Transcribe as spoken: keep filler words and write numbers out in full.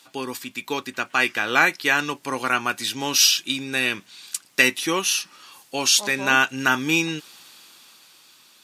απορροφητικότητα πάει καλά και αν ο προγραμματισμός είναι τέτοιος ώστε uh-huh. να, να μην